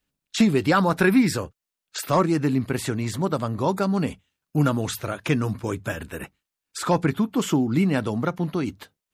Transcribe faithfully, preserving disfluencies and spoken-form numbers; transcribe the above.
Ci vediamo a Treviso. Storie dell'impressionismo da Van Gogh a Monet. Una mostra che non puoi perdere. Scopri tutto su lineadombra punto it.